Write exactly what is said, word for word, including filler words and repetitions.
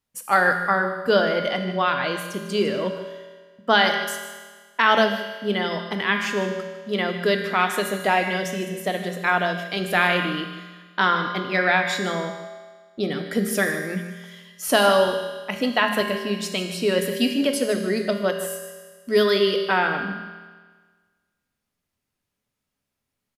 are are good and wise to do, but out of, you know, an actual, you know, good process of diagnoses instead of just out of anxiety um, and irrational, you know, concern. So I think that's like a huge thing too, is if you can get to the root of what's really um,